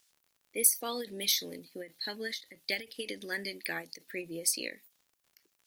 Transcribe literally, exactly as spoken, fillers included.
This followed Michelin, who had published a dedicated London guide the previous year.